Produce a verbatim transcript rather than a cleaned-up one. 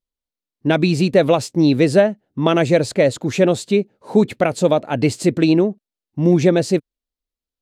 Nabízíte vlastní vize, manažerské zkušenosti, chuť pracovat a disciplínu? Můžeme si